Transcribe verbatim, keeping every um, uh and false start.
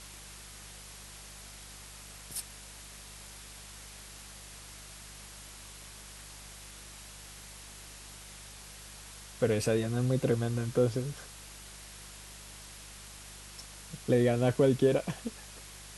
Pero esa Diana es muy tremenda, entonces le gana a cualquiera.